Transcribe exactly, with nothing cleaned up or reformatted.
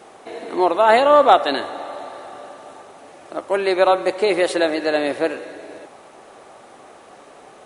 أمور ظاهرة وباطنة. قل لي بربك كيف يسلم إذا لم يفر؟